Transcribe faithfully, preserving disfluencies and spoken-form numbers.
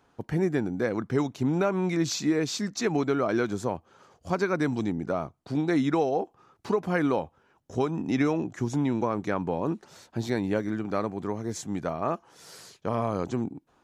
팬이 됐는데 우리 배우 김남길 씨의 실제 모델로 알려져서 화제가 된 분입니다. 국내 일 호 프로파일러 권일용 교수님과 함께 한번 한 시간 이야기를 좀 나눠보도록 하겠습니다. 야, 좀